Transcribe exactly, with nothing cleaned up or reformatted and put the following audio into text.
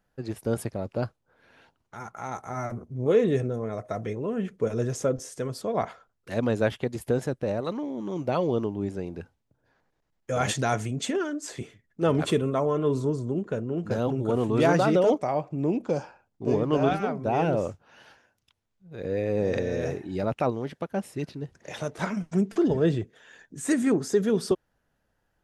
A distância que ela tá? A, a, a Voyager, não, ela tá bem longe, pô. Ela já saiu do sistema solar. É, mas acho que a distância até ela não, não dá um ano-luz ainda. Eu Eu acho que acho. dá vinte anos, fi. Não, Dá- mentira, não dá um ano luz nunca, nunca, Não, um nunca. ano-luz não dá, Viajei não. total, nunca. Um Deve ano-luz não dar dá, ó. menos. É... É, E ela tá longe pra cacete, né? ela tá muito longe. Você viu, você viu